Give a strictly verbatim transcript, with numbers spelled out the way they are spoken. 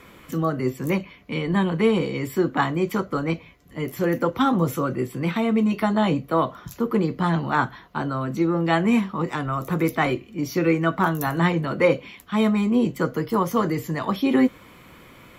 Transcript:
いつもですね。えー、なので、スーパーにちょっとね、それとパンもそうですね。早めに行かないと、特にパンは、あの、自分がね、あの、食べたい種類のパンがないので、早めにちょっと今日そうですね、お昼、